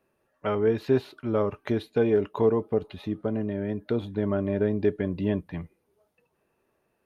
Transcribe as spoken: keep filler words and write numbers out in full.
A veces, la orquesta y el coro participan en eventos de manera independiente.